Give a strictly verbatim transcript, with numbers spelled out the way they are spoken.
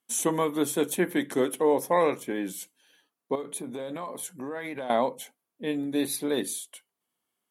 some of the certificate authorities, but they're not grayed out in this list.